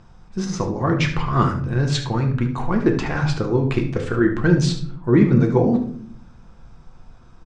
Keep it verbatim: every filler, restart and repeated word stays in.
This is a large pond, and it's going to be quite a task to locate the fairy prince or even the gold.